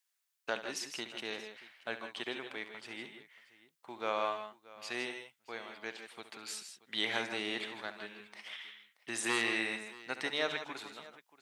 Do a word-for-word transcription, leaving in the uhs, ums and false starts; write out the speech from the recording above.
Tal vez que el que algo quiere lo puede conseguir. Jugaba, no sé, podemos ver fotos viejas de él jugando en- desde... No tenía recursos, ¿no?